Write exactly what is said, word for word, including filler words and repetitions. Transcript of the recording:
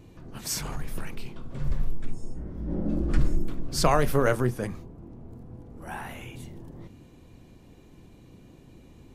I'm sorry, Frankie. Sorry for everything.